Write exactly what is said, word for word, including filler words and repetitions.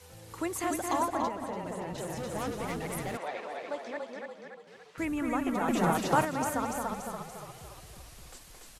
Quince has Quince all the jet-setting essentials to want for your next getaway. Like, like, like, premium luggage options, buttery soft sauce.